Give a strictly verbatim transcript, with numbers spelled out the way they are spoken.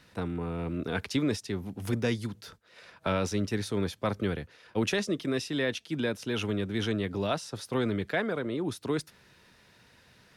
там, активности выдают заинтересованность в партнере. Участники носили очки для отслеживания движения глаз со встроенными камерами и устройств.